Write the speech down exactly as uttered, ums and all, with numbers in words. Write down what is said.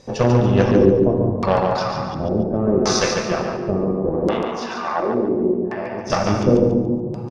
中意去個琴行街食油炸鬼炒麵餅仔糕。